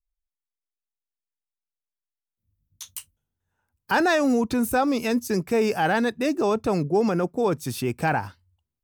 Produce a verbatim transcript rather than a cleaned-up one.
Ana yin hutun samun 'yancin kai a ranar ɗaya ga watan goma na kowace shekara.